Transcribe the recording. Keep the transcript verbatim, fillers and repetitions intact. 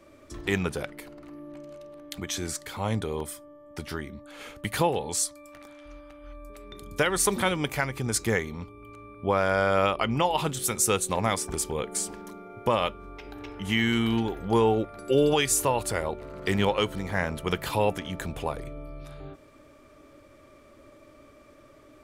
in the deck, which is kind of the dream, because there is some kind of mechanic in this game where I'm not one hundred percent certain on how this works, but you will always start out in your opening hand with a card that you can play.